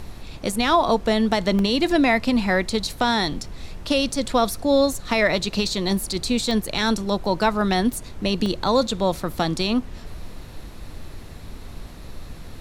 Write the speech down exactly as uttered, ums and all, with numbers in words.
is now open by the Native American Heritage Fund. K through twelve schools, higher education institutions, and local governments may be eligible for funding.